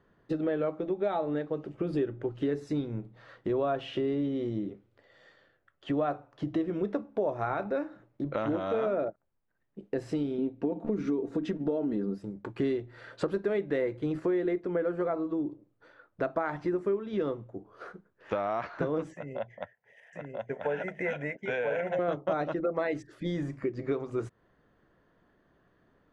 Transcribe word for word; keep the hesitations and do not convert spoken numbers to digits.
sido melhor que o do Galo, né, contra o Cruzeiro, porque assim, eu achei que o a- que teve muita porrada e Aham. pouca, assim, pouco jogo, futebol mesmo, assim, porque só pra você ter uma ideia, quem foi eleito o melhor jogador do, da partida foi o Lianco. Tá. Então, assim, você pode entender que foi É. uma partida mais física, digamos assim.